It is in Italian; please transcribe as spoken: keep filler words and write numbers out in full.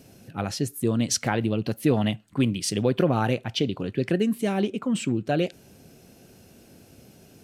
alla sezione scale di valutazione, quindi se le vuoi trovare accedi con le tue credenziali e consultale.